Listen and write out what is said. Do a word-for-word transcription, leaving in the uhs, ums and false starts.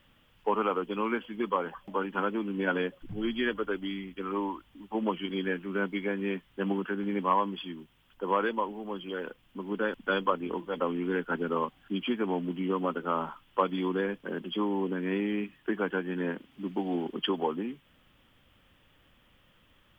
ပေါ်ထွက်လာတော့ကျွန်တော်လည်းစစ်စစ်ပါတယ်ပါတီဌာနချုပ်လူများလည်းငွေကြေးနဲ့ပတ်သက်ပြီးကျွန်တော်တို့ဥပမော်ရွှေနေနဲ့လူတန်းပေးကမ်းခြင်းဒီမိုကရေစီနေဘာမှမရှိဘူးတပါးတည်းမှာဥပမော်ရွှေရဲ့မကူတိုင်းတိုင်းပါတီဥက္ကဋ္ဌတောင်ယူခဲ့တဲ့ခါကျတော့ဒီဖြစ်တဲ့ပုံမူတည်တော့မှတခါပါတီကိုလည်းတချို့နိုင်ငံရေးဖိတ်ခါချခြင်းနဲ့လူပုဂ္ဂိုလ်အချို့ပေါ့လေ